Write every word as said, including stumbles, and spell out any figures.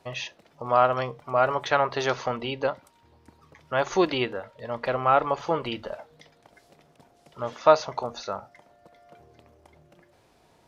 Uma arma, uma arma que já não esteja fundida. Não é fundida. Eu não quero uma arma fundida. Não façam confusão.